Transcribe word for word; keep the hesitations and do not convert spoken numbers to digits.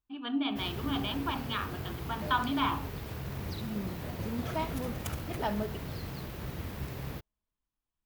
Cái vấn đề này đúng là đáng quan ngại và cần phải quan tâm đấy bà. Ừ, chính xác luôn. Nhất là mấy cái